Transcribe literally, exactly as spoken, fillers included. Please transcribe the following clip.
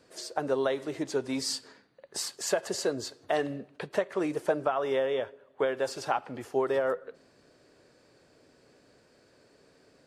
and the livelihoods of these citizens, in particularly the Finn Valley area where this has happened before. They are